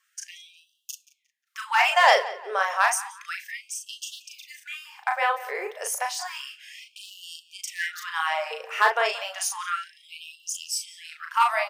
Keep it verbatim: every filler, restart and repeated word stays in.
The way that my high school boyfriend sneaky-dooed with me around food, especially in the times when I had my eating disorder and he was easily recovering